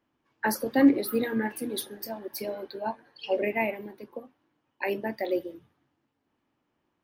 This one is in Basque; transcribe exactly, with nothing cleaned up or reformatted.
Askotan ez dira onartzen hizkuntza gutxiagotuak aurrera eramateko hainbat ahalegin.